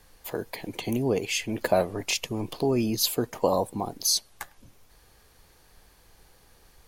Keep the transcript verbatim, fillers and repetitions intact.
For continuation coverage to employees for twelve months.